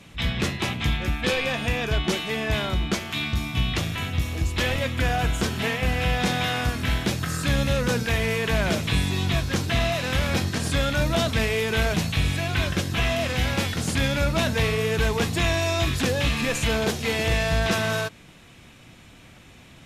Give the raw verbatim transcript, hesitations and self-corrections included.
And fill your head up with him, and spill your guts in him. Sooner or later, sooner than later, sooner or later, sooner than later, sooner or later, we're doomed to kiss again.